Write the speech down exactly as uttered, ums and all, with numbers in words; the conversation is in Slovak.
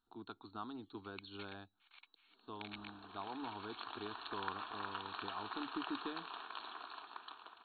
takú, takú znamenitú vec, že som dal mnoho väčší priestor uh, tej autenticite